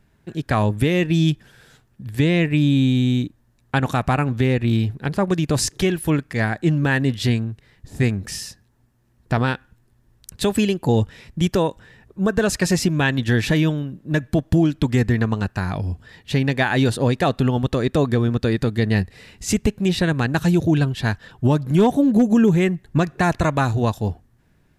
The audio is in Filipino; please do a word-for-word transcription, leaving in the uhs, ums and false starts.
ikaw very very ano ka, parang very ano tawag mo dito, skillful ka in managing things. Tama? So feeling ko dito, madalas kasi si manager, siya yung nagpo-pull together ng mga tao. Siya yung nag-aayos. O ikaw, tulungan mo to, ito, gawin mo to, ito, ganyan. Si technician naman, nakayuko lang siya. Huwag nyo akong guguluhin, magtatrabaho ako.